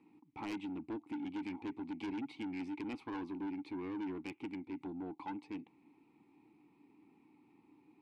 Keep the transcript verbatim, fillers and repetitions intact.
page in the book that you're giving people to get into your music, and that's what I was alluding to earlier about giving people more content.